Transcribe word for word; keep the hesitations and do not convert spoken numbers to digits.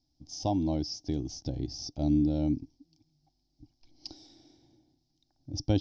some noise still stays, and um, especially